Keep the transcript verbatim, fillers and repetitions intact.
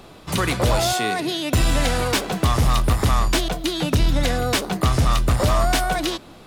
Pretty boy shit. Oh, he a gigolo. Uh-huh, uh-huh. He, he a gigolo. Uh-huh, uh-huh. Oh, he,